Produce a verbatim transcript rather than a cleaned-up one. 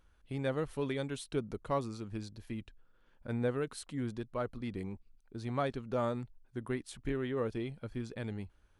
He never fully understood the causes of his defeat, and never excused it by pleading, as he might have done, the great superiority of his enemy.